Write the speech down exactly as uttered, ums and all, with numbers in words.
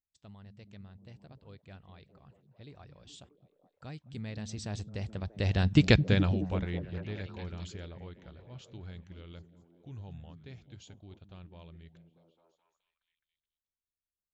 ja tekemään tehtävät oikeaan aikaan, eli ajoissa. Kaikki meidän sisäiset tehtävät tehdään tiketteinä huupariin ja delegoidaan siellä oikealle vastuuhenkilölle. Kun homma on tehty, se kuitataan valmiiksi.